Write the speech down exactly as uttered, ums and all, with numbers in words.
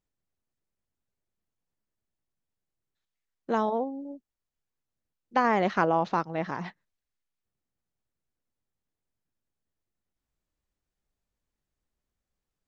แล้วได้เลยค่ะรอฟังเลยค่ะ